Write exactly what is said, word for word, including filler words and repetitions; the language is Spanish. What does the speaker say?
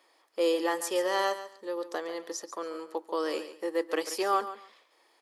eh, la ansiedad, luego también empecé con un poco de, de depresión